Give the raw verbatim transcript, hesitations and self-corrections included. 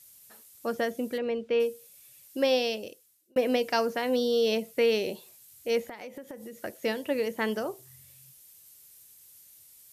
O sea, simplemente me me me causa a mí ese esa esa satisfacción regresando.